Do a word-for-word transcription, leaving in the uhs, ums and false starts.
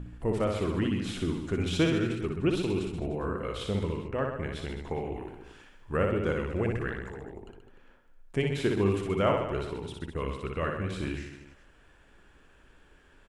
Professor Rees, who considers the bristleless boar a symbol of darkness and cold, rather than of winter and cold, thinks it was without bristles because the darkness is